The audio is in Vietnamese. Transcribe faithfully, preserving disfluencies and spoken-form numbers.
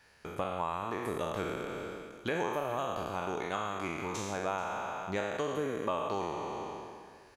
Văn hóa lễ hội ẩm thực. Lễ hội văn hóa ẩm thực Hà Nội năm hai nghìn không trăm hai mươi ba nhằm tôn vinh bảo tồn